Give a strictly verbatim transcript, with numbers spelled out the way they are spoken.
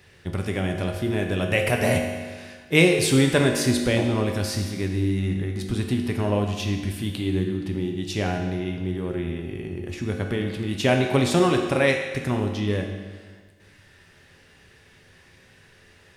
praticamente alla fine della decade, e su internet si spendono le classifiche di dispositivi tecnologici più fichi degli ultimi dieci anni, i migliori asciugacapelli degli ultimi dieci anni. Quali sono le tre tecnologie